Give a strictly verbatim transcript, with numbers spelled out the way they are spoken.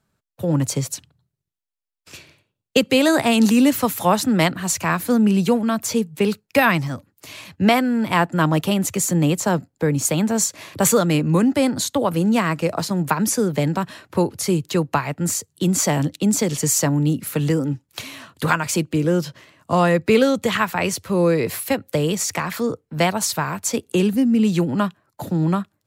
coronatest. Et billede af en lille forfrossen mand har skaffet millioner til velgørenhed. Manden er den amerikanske senator Bernie Sanders, der sidder med mundbind, stor vindjakke og sådan nogle vamsede vanter på til Joe Bidens indsættelsesceremoni forleden. Du har nok set billedet. Og billedet det har faktisk på fem dage skaffet, hvad der svarer til elleve millioner kroner